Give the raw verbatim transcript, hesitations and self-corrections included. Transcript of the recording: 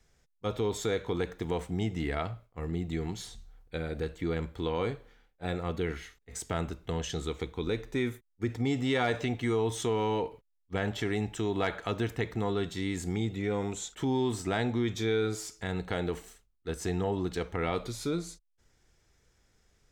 but also a collective of media or mediums uh, that you employ, and other expanded notions of a collective. With media, I think you also venture into like other technologies, mediums, tools, languages, and kind of, let's say, knowledge apparatuses.